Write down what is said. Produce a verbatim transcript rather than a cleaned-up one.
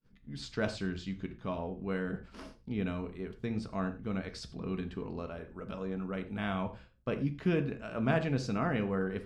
stressors, you could call, where, you know, if things aren't going to explode into a Luddite rebellion right now. But you could imagine a scenario where if